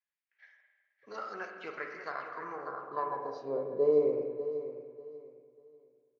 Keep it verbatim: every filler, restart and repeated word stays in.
No, no, yo practicaba como la natación de,